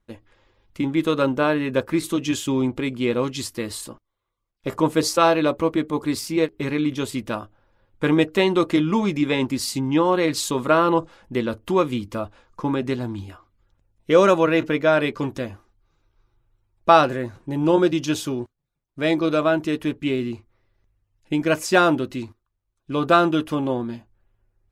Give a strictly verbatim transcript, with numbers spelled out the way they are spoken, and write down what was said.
Ti invito ad andare da Cristo Gesù in preghiera oggi stesso e confessare la propria ipocrisia e religiosità, permettendo che Lui diventi il Signore e il sovrano della tua vita come della mia. E ora vorrei pregare con te. Padre, nel nome di Gesù, vengo davanti ai tuoi piedi, ringraziandoti, lodando il tuo nome,